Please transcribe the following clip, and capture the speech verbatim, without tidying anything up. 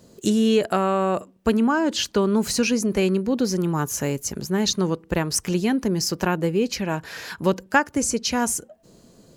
И э, понимают, что ну всю жизнь-то я не буду заниматься этим, знаешь, ну вот прям с клиентами с утра до вечера. Вот как ты сейчас